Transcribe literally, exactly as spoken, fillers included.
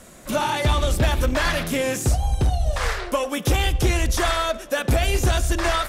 Apply all those mathematicus, but we can't get a job that pays us enough